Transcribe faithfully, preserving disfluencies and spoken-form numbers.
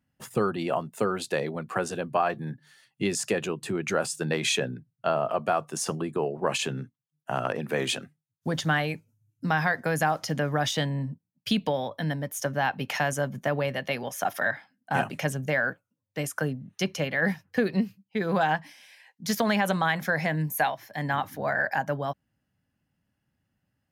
thirty on Thursday, when President Biden is scheduled to address the nation uh, about this illegal Russian uh, invasion. Which my my heart goes out to the Russian people in the midst of that, because of the way that they will suffer, uh, yeah. because of their basically dictator, Putin, who uh, just only has a mind for himself and not for uh, the wealth.